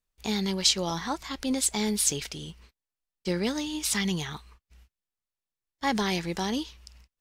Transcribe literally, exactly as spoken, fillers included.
And I wish you all health, happiness, and safety. Dear Really signing out. Bye-bye, everybody.